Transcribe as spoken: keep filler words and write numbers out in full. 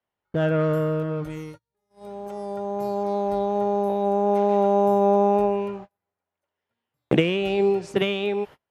करोमि। ह्रीं श्रीं